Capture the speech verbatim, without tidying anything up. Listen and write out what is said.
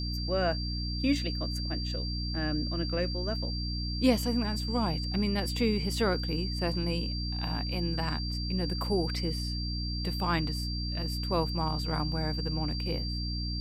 were hugely consequential um, on a global level. Yes, I think that's right. I mean, that's true historically, certainly, uh, in that, you know, the court is defined as, as twelve miles around wherever the monarch is.